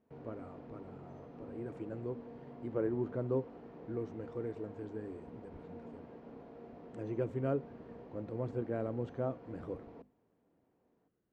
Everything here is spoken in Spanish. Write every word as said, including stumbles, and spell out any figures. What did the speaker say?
para, para, para ir afinando y para ir buscando los mejores lances de, de presentación. Así que al final, cuanto más cerca de la mosca, mejor.